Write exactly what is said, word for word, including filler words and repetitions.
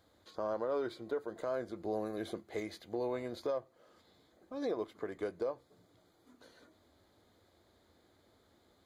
Time. I know there's some different kinds of bluing. There's some paste bluing and stuff. I think it looks pretty good though.